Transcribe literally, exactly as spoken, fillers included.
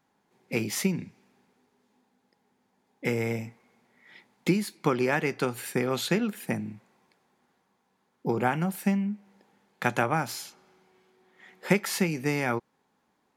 e isin. E tis poliareto theoselthen, uranothen katabas, hexeidea